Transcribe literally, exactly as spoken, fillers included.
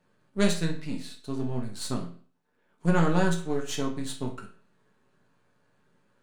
Rest in peace till the morning sun, when our last word shall be spoken.